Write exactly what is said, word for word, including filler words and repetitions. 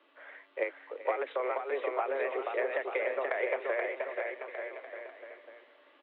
Eh, ¿Cuáles son las principales deficiencias que esto hay que hacer?